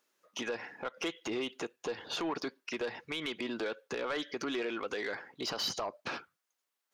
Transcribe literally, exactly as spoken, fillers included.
raketiheitjate, suurtükkide, miinipildujate ja väiketulirelvadega, lisas staap.